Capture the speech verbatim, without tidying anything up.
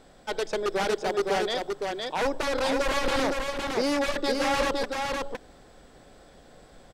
अध्यक्ष మీ ద్వారా ప్రభుత్వాన్ని ఔటర్ రింగ్ రోడ్ ఈ ఓటీ ద్వారా